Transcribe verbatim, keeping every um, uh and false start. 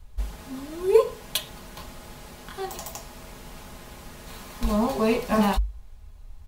Well, wait. Uh, yeah.